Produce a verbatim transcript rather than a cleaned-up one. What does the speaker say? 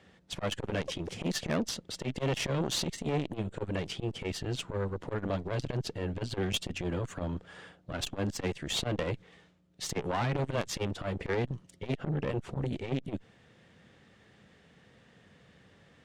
As far as COVID nineteen case counts, state data show sixty-eight new COVID nineteen cases were reported among residents and visitors to Juneau from last Wednesday through Sunday. Statewide, over that same time period, eight hundred forty-eight new